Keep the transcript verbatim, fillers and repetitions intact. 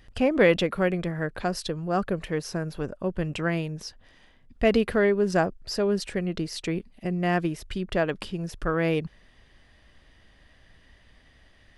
Cambridge, according to her custom, welcomed her sons with open drains. Betty Curry was up, so was Trinity Street, and navvies peeped out of King's Parade.